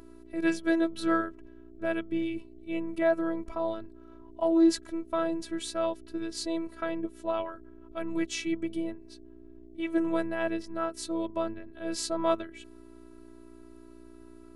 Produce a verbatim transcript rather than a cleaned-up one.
It has been observed that a bee, in gathering pollen, always confines herself to the same kind of flower on which she begins, even when that is not so abundant as some others.